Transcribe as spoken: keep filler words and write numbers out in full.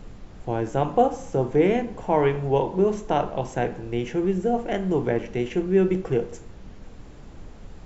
For example, survey and coring work will start outside the nature reserve and no vegetation will be cleared.